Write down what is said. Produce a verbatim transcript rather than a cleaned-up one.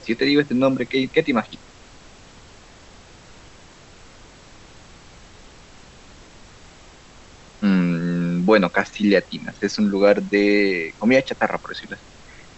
Si yo te digo este nombre, ¿qué, qué te imaginas? Mm, bueno, casi le atinas. Es un lugar de comida chatarra, por decirlo así.